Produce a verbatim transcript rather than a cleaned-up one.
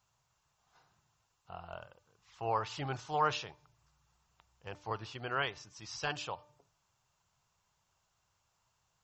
uh, for human flourishing and for the human race. It's essential.